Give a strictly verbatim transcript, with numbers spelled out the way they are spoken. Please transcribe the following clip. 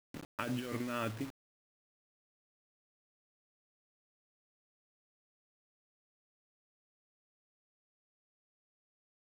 aggiornati.